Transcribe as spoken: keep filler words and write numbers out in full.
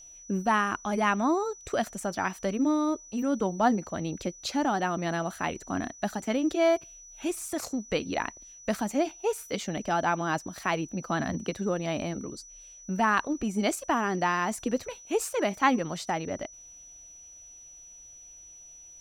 و آدما تو اقتصاد رفتاری ما این رو دنبال میکنیم که چرا آدما میان ما خرید کنن. به خاطر اینکه حس خوب بگیرن، به خاطر حسشونه که آدما از ما خرید میکنن دیگه تو دنیای امروز. و اون بیزینسی برنده است که بتونه حس بهتری به مشتری بده.